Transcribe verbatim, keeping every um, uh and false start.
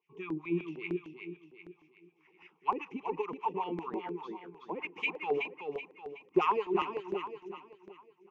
do we Why do people go to prom reunions? Why do people die alone?